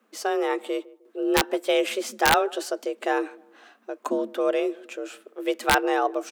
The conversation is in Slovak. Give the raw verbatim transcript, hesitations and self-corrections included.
sa nejaký napätejší stav, čo sa týka kultúry, či už výtvarnej alebo